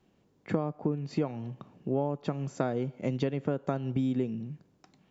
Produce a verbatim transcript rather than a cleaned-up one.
Chua Koon Siong Wong Chong Sai and Jennifer Tan Bee Leng